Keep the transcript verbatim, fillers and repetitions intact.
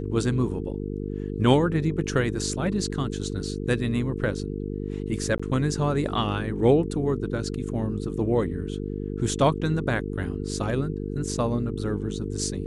was immovable, nor did he betray the slightest consciousness that any were present, except when his haughty eye rolled toward the dusky forms of the warriors, who stalked in the background, silent and sullen observers of the scene.